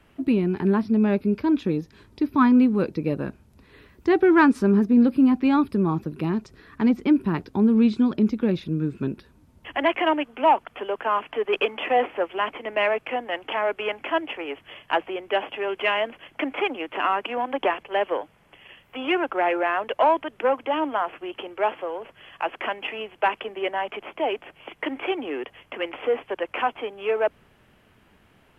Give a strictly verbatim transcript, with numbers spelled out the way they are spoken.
Caribbean and Latin American countries to finally work together. Deborah Ransom has been looking at the aftermath of GATT and its impact on the regional integration movement. An economic bloc to look after the interests of Latin American and Caribbean countries as the industrial giants continue to argue on the GATT level. The Uruguay round all but broke down last week in Brussels as countries back in the United States continued to insist that a cut in Europe